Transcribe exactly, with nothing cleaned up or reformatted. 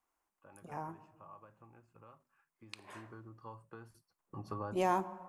deine Ja, körperliche Verarbeitung ist, oder? Wie sensibel du drauf bist und so weiter. ja.